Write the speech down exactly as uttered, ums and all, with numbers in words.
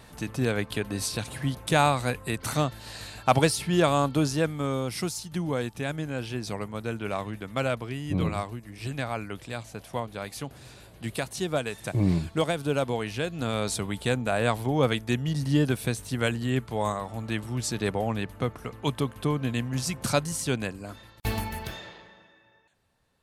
T T avec des circuits cars et trains. À Bressuire, un deuxième Chaussy-Doux a été aménagé sur le modèle de la rue de Malabry, mmh. dans la rue du Général Leclerc, cette fois en direction du quartier Valette. Mmh. Le rêve de l'aborigène, euh, ce week-end à Hervaux, avec des milliers de festivaliers pour un rendez-vous célébrant les peuples autochtones et les musiques traditionnelles.